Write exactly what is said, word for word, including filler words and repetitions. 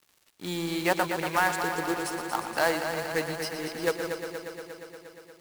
И я там понимаю, что это выросло там, да, из моих родителей. Я